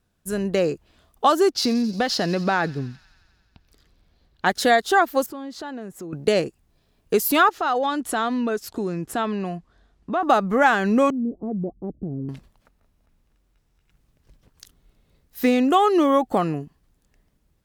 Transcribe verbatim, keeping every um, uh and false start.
dɛ ɔdze kyim bɛhyɛ ne baage mu. Akyerɛkyerɛfo nso hyɛ no nsew dɛ esuafo a wɔntaa mma skuul ntsɛm no bɛba ber a nnonu abɔ apɔw no. Fi nnonu rokɔ no,